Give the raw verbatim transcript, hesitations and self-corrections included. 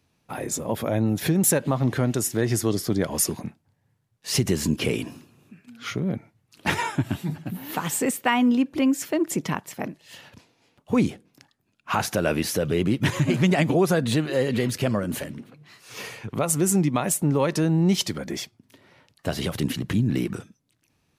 Also auf ein Filmset machen könntest, welches würdest du dir aussuchen? Citizen Kane. Schön. Was ist dein Lieblingsfilmzitat, Sven? Hui. Hasta la vista, Baby. Ich bin ja ein großer Jim, äh, James Cameron-Fan. Was wissen die meisten Leute nicht über dich? Dass ich auf den Philippinen lebe.